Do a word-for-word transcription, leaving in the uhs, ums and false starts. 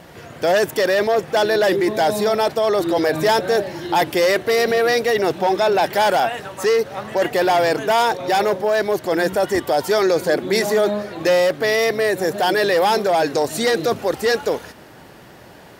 Entonces queremos darle la invitación a todos los comerciantes a que E P M venga y nos pongan la cara, ¿sí? Porque la verdad ya no podemos con esta situación, los servicios de E P M se están elevando al doscientos por ciento.